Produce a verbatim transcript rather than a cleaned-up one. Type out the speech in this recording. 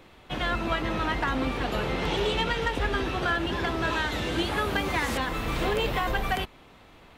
Nakakuha ng mga tamang sagot. Hindi naman masamang gumamit ng mga wikang banyaga, ngunit dapat pa rin